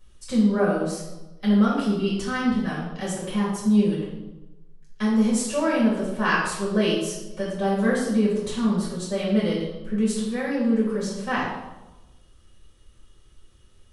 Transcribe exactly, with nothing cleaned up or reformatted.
rose, and a monkey beat time to them as the cats mewed. And the historian of the facts relates that the diversity of the tones which they emitted produced a very ludicrous effect.